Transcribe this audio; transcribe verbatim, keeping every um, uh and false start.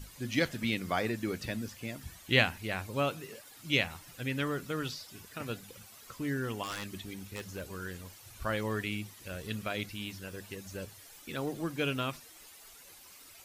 Did you have to be invited to attend this camp? Yeah, yeah. Well, yeah. I mean, there were there was kind of a clear line between kids that were, you know, priority uh, invitees and other kids that, you know, were, were good enough